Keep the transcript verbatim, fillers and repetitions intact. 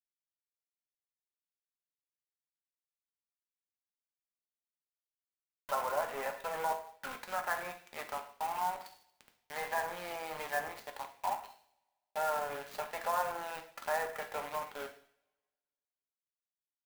Ben voilà, j'ai absolument toute ma famille qui est en France, mes amis, mes amis qui sont en France. Euh, ça fait quand même treize quatorze ans que